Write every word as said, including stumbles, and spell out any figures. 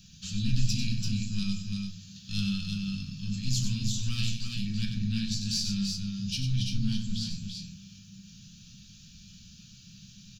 validity of, uh, of Israel's right to be recognized as a Jewish democracy.